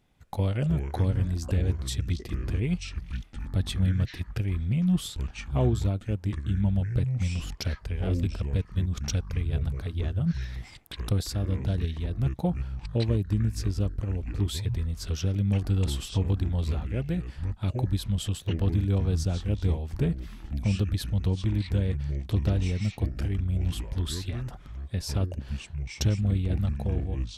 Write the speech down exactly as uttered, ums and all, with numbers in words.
korena. Koren iz devet će biti tri, pa ćemo imati tri minus, a u zagradi imamo pet minus četiri. Razlika pet minus četiri je jednaka jedan. To je sada dalje jednako. Ova jedinica je zapravo plus jedinica. Želimo ovdje da se oslobodimo zagrade. Ako bismo se oslobodili ove zagrade ovdje, onda bismo dobili da je to dalje jednako tri minus plus jedan. E sad, čemu je jednako ovo